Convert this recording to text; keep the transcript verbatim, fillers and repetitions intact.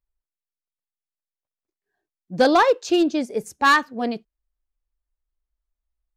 The light changes its path when it